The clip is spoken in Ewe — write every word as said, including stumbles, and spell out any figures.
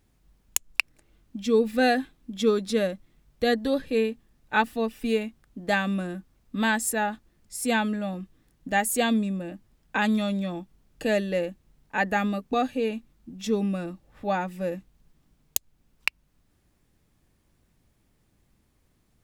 Dzo ve, dzodze, tedoxe, afɔfie, dame, masa, siamlɔm, dasiamime, anyɔnyɔ, kele, adamekpɔxe, dzome, ƒoave.